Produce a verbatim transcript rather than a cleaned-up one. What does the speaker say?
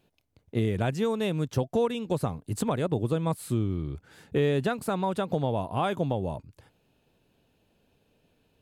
えー、ラジオネームチョコリンコさん、いつもありがとうございます。えー、ジャンクさん、まおちゃんこんばんは。はい、こんばんは。